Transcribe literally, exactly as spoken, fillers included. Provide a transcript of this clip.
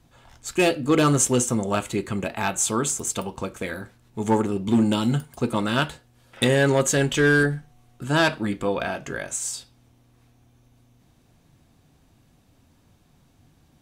Let's go down this list on the left here, come to Add Source. Let's double click there. Move over to the blue none, click on that, and let's enter that repo address.